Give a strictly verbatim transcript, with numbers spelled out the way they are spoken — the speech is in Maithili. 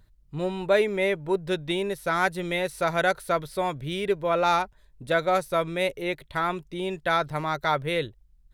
मुम्बइमे बुध दिन साँझमे शहरक सबसँ भीड़ वला जगहसभमे एक ठाम तीनटा धमाका भेल।